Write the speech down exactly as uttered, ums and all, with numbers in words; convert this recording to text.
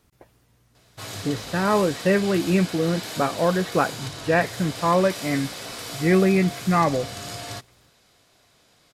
His style is heavily influenced by artists like Jackson Pollock and Julian Schnabel.